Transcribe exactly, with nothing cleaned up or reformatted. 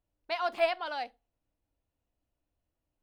ไปเอาเทปมาเลย